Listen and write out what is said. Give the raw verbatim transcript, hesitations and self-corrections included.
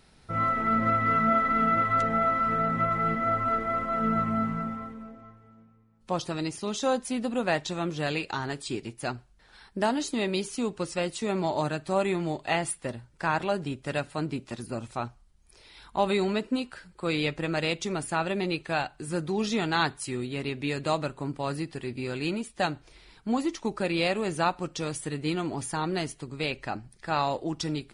Poštovani slušaoci, dobroveče vam želi Ana Ćirica. Današnju emisiju posvećujemo oratorijumu Ester Karla Dietera von Dittersdorfa. Ovaj umetnik, koji je prema rečima savremenika zadužio naciju jer je bio dobar kompozitor i violinista, muzičku karijeru je započeo sredinom osamnaestog veka kao učenik